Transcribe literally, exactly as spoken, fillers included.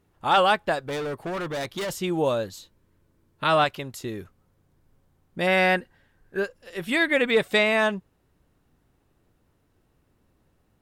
I like that Baylor quarterback. Yes, he was. I like him too. Man, if you're going to be a fan,